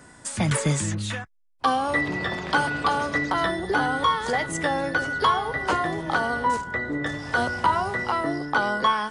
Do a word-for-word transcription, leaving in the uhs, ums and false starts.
senses. Oh, oh, oh, oh, oh, let's go.